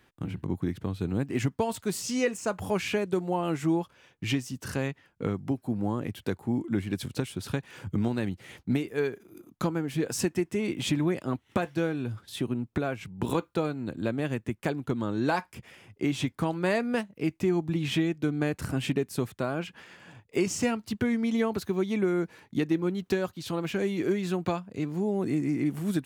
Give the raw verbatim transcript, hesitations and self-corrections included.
J'ai pas beaucoup d'expérience à honnête. Et je pense que si elle s'approchait de moi un jour, j'hésiterais euh, beaucoup moins. Et tout à coup, le gilet de sauvetage, ce serait euh, mon ami. Mais euh, quand même, je, cet été, j'ai loué un paddle sur une plage bretonne. La mer était calme comme un lac. Et j'ai quand même été obligé de mettre un gilet de sauvetage. Et c'est un petit peu humiliant parce que vous voyez, le, il y a des moniteurs qui sont là, machin, et eux ils n'ont pas. Et vous, et, et vous êtes